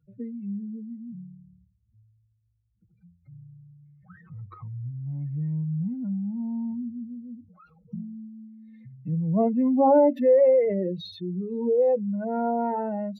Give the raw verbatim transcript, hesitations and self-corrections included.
for you. I'm combing my hair now and wondering what dress to wear now. I